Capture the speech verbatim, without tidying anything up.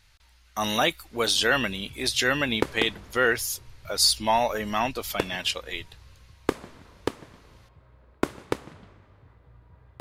Unlike West Germany, East Germany paid Wirth a small amount of financial aid.